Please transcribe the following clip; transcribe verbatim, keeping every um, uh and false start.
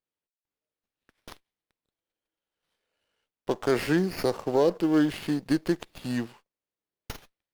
покажи захватывающий детектив